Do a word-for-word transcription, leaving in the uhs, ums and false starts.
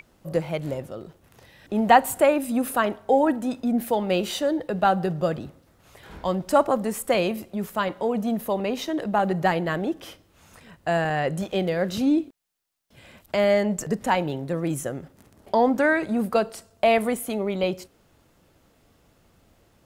the head level. In that stave, you find all the information about the body. On top of the stave, you find all the information about the dynamic, uh, the energy, and the timing, the rhythm. Under, you've got everything related